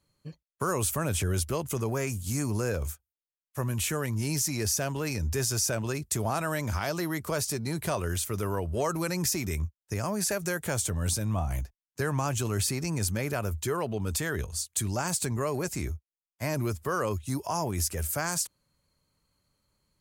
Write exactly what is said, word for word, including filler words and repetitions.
Burrow's furniture is built for the way you live. From ensuring easy assembly and disassembly to honoring highly requested new colors for their award-winning seating, they always have their customers in mind. Their modular seating is made out of durable materials to last and grow with you. And with Burrow, you always get fast.